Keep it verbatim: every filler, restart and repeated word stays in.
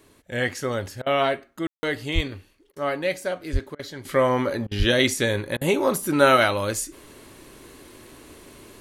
Excellent. All right. Good work, Hin. All right. Next up is a question from Jason, and he wants to know, Alois,